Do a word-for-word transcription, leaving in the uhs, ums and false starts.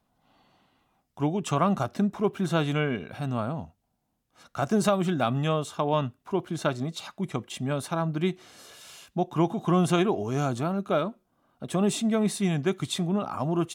그리고 저랑 같은 프로필 사진을 해놔요. 같은 사무실 남녀 사원 프로필 사진이 자꾸 겹치면 사람들이 뭐 그렇고 그런 사이를 오해하지 않을까요? 저는 신경이 쓰이는데 그 친구는 아무렇지